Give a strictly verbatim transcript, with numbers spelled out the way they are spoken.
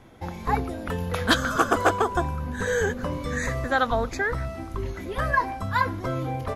Ugly. Is that a vulture? You look ugly.